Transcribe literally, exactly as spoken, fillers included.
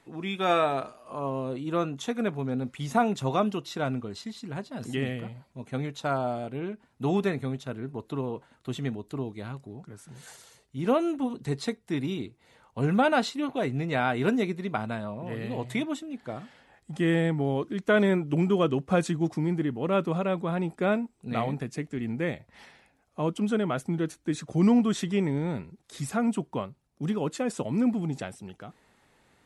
우리가 어, 이런 최근에 보면은 비상 저감 조치라는 걸 실시를 하지 않습니까? 예. 어, 경유차를 노후된 경유차를 못 들어 도심에 못 들어오게 하고 그렇습니다. 이런 대책들이 얼마나 실효가 있느냐 이런 얘기들이 많아요. 예. 이거 어떻게 보십니까? 이게 뭐 일단은 농도가 높아지고 국민들이 뭐라도 하라고 하니까 나온 네. 대책들인데 어, 좀 전에 말씀드렸듯이 고농도 시기는 기상 조건 우리가 어찌할 수 없는 부분이지 않습니까?